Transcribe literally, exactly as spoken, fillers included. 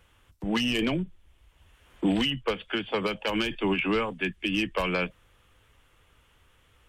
Oui et non. Oui, parce que ça va permettre aux joueurs d'être payés par la